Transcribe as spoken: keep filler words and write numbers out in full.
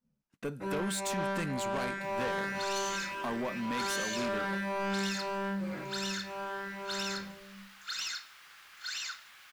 Th- those two things right there are what makes a leader.